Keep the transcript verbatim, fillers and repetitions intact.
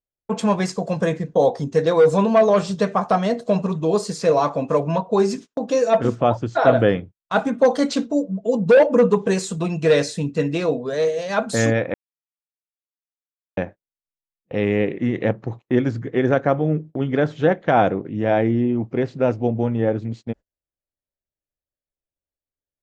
última vez que eu comprei pipoca, entendeu? Eu vou numa loja de departamento, compro doce, sei lá, compro alguma coisa, porque a Eu pipoca, faço isso cara, também. a pipoca é tipo o dobro do preço do ingresso, entendeu? É, é absurdo. É, é, e é porque eles, eles acabam, o ingresso já é caro, e aí o preço das bombonières no cinema